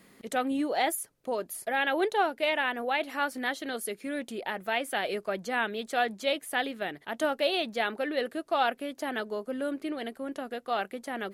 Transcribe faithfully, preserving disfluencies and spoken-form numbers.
Itong U S ports. Rana winter ke rana White House National Security Advisor eko jam yichol Jake Sullivan. Atoke ye jam ke lwel ke kor ke chana go ke lumtin wene ke winter ke kor ke chana